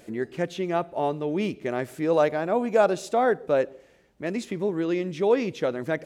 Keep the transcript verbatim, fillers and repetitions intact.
and you're catching up on the week. And I feel like, I know we got to start, but man, these people really enjoy each other. In fact,